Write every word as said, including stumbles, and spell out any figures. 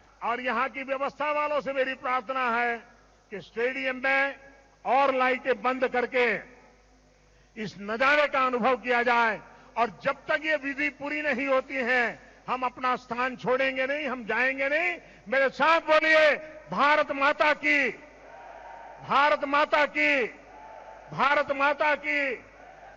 और यहां की व्यवस्था वालों से मेरी प्रार्थना है कि स्टेडियम में और लाइटें बंद करके इस नजारे का अनुभव किया जाए और जब तक ये विधि पूरी नहीं होती है हम अपना स्थान छोड़ेंगे नहीं, हम जाएंगे नहीं। मेरे साथ बोलिए भारत माता की, भारत माता की, भारत माता की।